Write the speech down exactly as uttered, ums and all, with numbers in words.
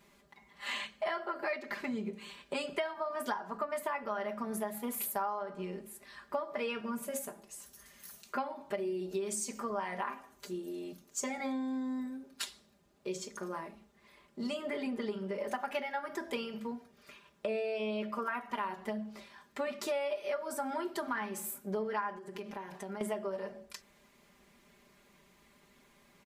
Eu concordo comigo. Então vamos lá, vou começar agora com os acessórios. Comprei alguns acessórios. Comprei este colar aqui. Tcharam! Este colar. Lindo, lindo, lindo. Eu tava querendo há muito tempo é, colar prata, porque eu uso muito mais dourado do que prata, mas agora